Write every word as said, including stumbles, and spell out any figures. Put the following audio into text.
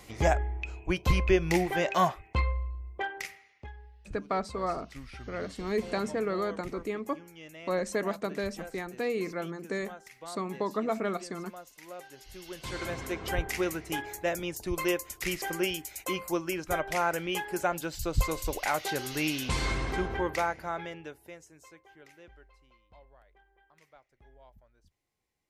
Yeah, we keep it moving, uh. Este paso a relación a distancia luego de tanto tiempo puede ser bastante desafiante y realmente son pocas las relaciones.